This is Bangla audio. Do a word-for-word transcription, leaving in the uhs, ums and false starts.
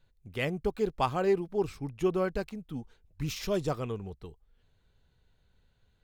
গ্যাংটকের পাহাড়ের উপর সূর্যোদয়টা কিন্তু বিস্ময় জাগানোর মতো!